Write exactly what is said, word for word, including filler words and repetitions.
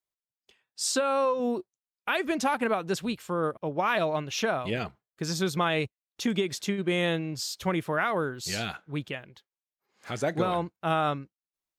So I've been talking about this week for a while on the show. Yeah. Because this was my two gigs, two bands, twenty-four hours yeah. weekend. How's that going? Well, um,